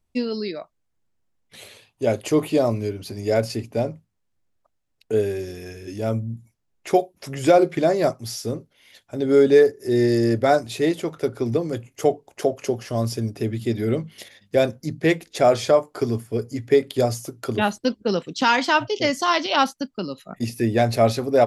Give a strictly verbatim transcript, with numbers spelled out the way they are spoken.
yığılıyor. Ya çok iyi anlıyorum seni gerçekten. Ee, yani çok güzel bir plan yapmışsın. Hani böyle e, ben şeye çok takıldım ve çok çok çok şu an seni tebrik ediyorum. Yani ipek çarşaf kılıfı, ipek yastık kılıfı. Yastık kılıfı. Çarşaf değil de sadece yastık kılıfı. İşte yani çarşafı da